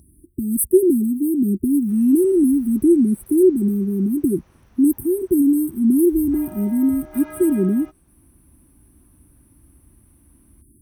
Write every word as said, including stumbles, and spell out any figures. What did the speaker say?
pasta બનાવવા માટે વર્ણનને વધુ મુશ્કેલ બનાવવા માટે લખાણ પહેલા ઉમેરવામાં આવેલા અક્ષરોને